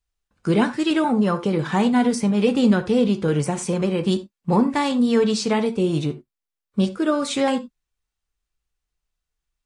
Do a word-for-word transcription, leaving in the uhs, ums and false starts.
グラフ理論におけるファイナルセメレディの定理とルザ・セメレディ問題により知られている。ミクローシュアイ